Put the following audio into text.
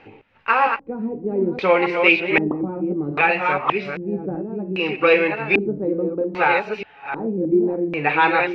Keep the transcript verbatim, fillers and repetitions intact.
At short statement galing sa Employment Visa ay hindi na rin hinahanap